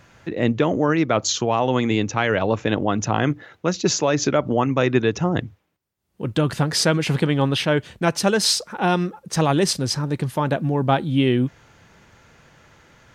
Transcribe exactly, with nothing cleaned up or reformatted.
And don't worry about swallowing the entire elephant at one time. Let's just slice it up one bite at a time. Well, Doug, thanks so much for coming on the show. Now, tell us, um, tell our listeners how they can find out more about you.